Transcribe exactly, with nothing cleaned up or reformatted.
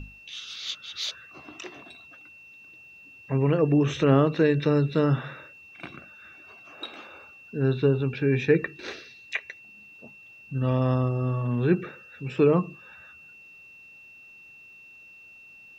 A on je obou stran, tady ta, ta, to je ten převěšek na zip, jsem se dal.